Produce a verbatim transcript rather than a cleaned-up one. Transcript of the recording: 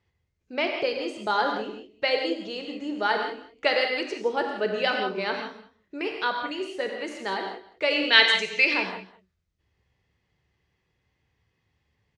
ਮੈਂ tennis ball ਦੀ ਪਹਿਲੀ ਗੇਂਦ ਦੀ ਵਾਰੀ ਕਰਨ ਵਿੱਚ ਬਹੁਤ ਵਧੀਆ ਹੋ ਗਿਆ ਹਾਂ। ਮੈਂ ਆਪਣੀ ਸਰਵਿਸ ਨਾਲ ਕਈ ਮੈਚ ਜਿੱਤੇ ਹਨ।